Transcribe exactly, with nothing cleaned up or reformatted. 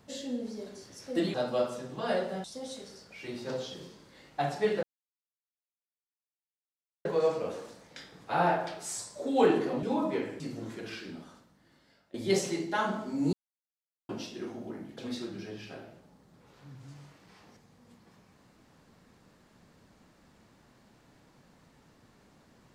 Шины взять. три на двадцать два это шестьдесят шесть. шестьдесят шесть. А теперь такой вопрос. А сколько ребер в двух вершинах, если там не четырехугольник? Мы сегодня уже решали.